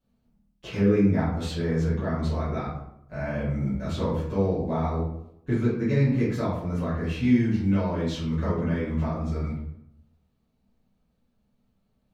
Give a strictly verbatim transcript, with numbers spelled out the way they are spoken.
killing atmospheres at grounds like that. Um, I sort of thought, well, because the, the game kicks off and there's like a huge noise from the Copenhagen fans, and